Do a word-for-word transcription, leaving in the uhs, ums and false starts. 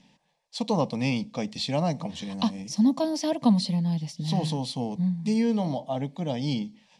外だと年いっかいって知らないかもしれなあ、い。その可能性あるかもしれないですそうね。そうそう、うんっていうのもあるくらい